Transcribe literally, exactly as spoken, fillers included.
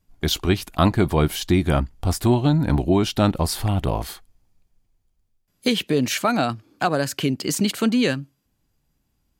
Es spricht Anke Wolf-Steger, Pastorin im Ruhestand aus Vardorf. Ich bin schwanger, aber das Kind ist nicht von dir.